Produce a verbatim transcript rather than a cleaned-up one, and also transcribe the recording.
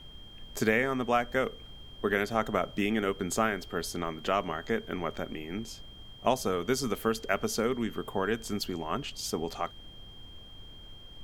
Today on The Black Goat, we're going to talk about being an open science person on the job market and what that means. Also, this is the first episode we've recorded since we launched, so we'll talk